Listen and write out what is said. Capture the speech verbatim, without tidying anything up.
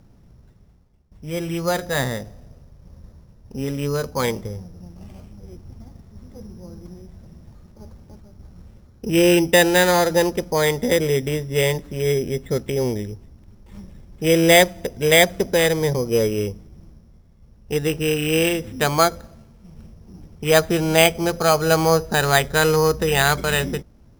ये लीवर का है, ये लीवर पॉइंट है, ये इंटरनल ऑर्गन के पॉइंट है लेडीज जेंट्स। ये ये छोटी उंगली, ये लेफ्ट लेफ्ट पैर में हो गया। ये ये देखिए, ये स्टमक या फिर नेक में प्रॉब्लम हो, सर्वाइकल हो, तो यहाँ पर ऐसे